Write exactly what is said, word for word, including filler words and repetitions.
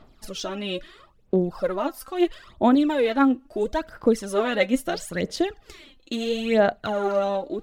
slušaniji u Hrvatskoj, oni imaju jedan kutak koji se zove Registar sreće i uh, u